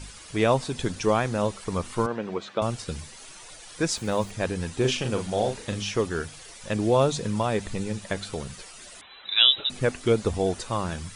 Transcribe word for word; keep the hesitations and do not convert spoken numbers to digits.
We also took dry milk from a farm in Wisconsin. This milk had an addition of malt and sugar, and was, in my opinion, excellent. Kept good the whole time.